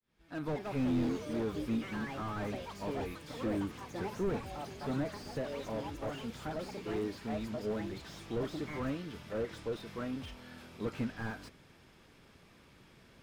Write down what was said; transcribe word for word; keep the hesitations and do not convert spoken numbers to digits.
Invoking your V E I of a two to three. So the next set of option types is going to be more in the explosive range, very explosive range, looking at